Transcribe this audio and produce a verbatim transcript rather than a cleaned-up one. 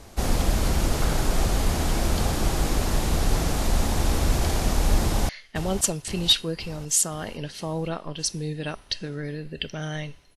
And once I'm finished working on the site in a folder, I'll just move it up to the root of the domain.